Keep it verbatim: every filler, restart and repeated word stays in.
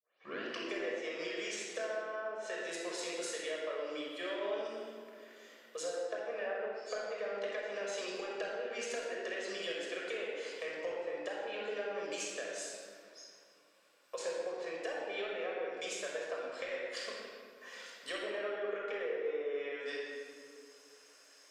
Tú querías cien mil vistas, el diez por ciento sería para un millón. O sea, está generando prácticamente casi unas cincuenta mil vistas de tres millones. Creo que en porcentaje yo le gano en vistas. O sea, en porcentaje yo le gano en vistas a esta mujer. Yo genero, yo creo que